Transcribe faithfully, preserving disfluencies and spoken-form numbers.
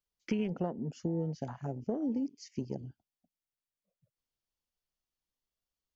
Stienklompen soenen se har wol lyts fiele.